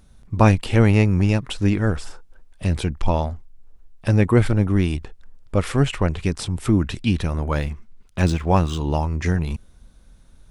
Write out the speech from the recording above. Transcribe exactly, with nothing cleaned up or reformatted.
"By carrying me up to the earth," answered Paul. And the griffin agreed, but first went to get some food to eat on the way, as it was a long journey.